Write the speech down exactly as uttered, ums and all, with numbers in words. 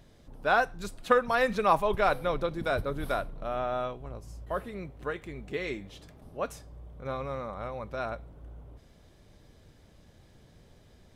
That just turned my engine off. Oh god, no, don't do that. Don't do that. Uh, what else? Parking brake engaged. What? No, no, no, I don't want that.